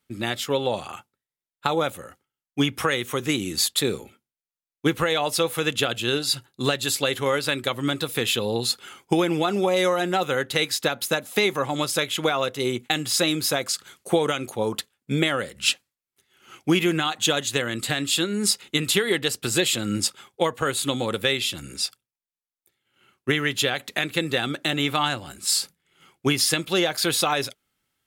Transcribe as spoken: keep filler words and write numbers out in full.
natural law. However, we pray for these too. We pray also for the judges, legislators, and government officials who in one way or another take steps that favor homosexuality and same-sex quote-unquote marriage. We do not judge their intentions, interior dispositions, or personal motivations. We reject and condemn any violence. We simply exercise